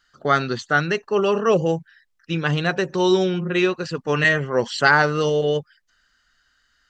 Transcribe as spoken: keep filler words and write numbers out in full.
Cuando están de color rojo, imagínate todo un río que se pone rosado,